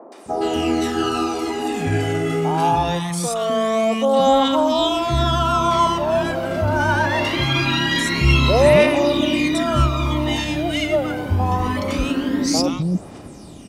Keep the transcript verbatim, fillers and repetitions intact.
I saw the harvest they told me we were parting.